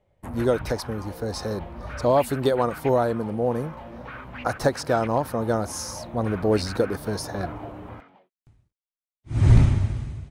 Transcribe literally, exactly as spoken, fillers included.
You got to text me with your first head. So I often get one at four A M in the morning. A text going off and I go, one of the boys has got their first head.